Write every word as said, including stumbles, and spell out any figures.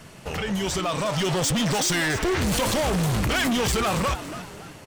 Premios de la Radio dos mil doce punto com. Premios de la Radio.